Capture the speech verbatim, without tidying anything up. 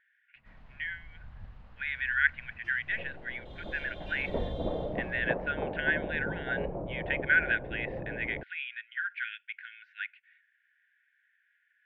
new way of interacting with your dirty dishes where you put them in a place, and then at some time later on, you take them out of that place, and they get clean, and your job becomes, like,